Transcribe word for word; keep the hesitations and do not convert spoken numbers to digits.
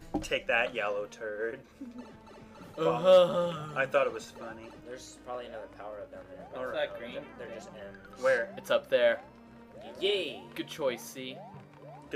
Take that, yellow turd. Uh, I thought it was funny. There's probably another power up down there. What's or, that green? They're just M's. Where? It's up there. Yay! Good choice, C.